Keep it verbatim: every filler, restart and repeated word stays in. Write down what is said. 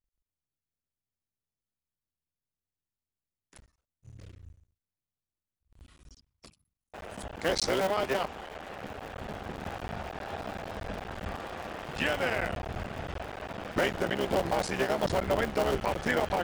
Que se le vaya. Tiene veinte minutos más y llegamos al noventa del partido.